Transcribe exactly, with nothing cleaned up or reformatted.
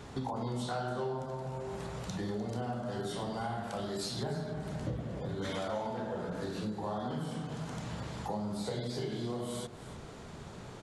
con un saldo de una persona fallecida, el varón de cuarenta y cinco años, con seis heridos